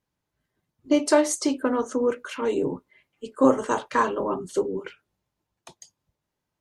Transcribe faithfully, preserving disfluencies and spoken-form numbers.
Nid oes digon o ddŵr croyw i gwrdd â'r galw am ddŵr.